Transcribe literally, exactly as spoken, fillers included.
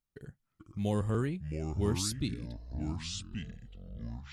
More hurry, More worse hurry, speed. Worse speed.